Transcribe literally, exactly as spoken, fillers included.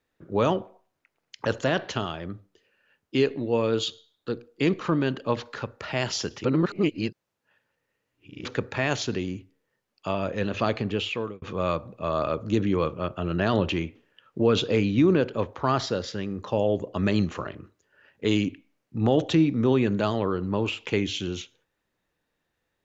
Well, at that time, it was the increment of capacity. Capacity, uh, and if I can just sort of uh, uh, give you a, a, an analogy, was a unit of processing called a mainframe, a multi-million dollar, in most cases,